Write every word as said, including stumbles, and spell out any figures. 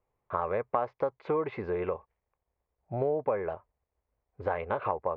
हांवें पास्ता चड शिजयलो, मोव पडला, जायना खावपाक.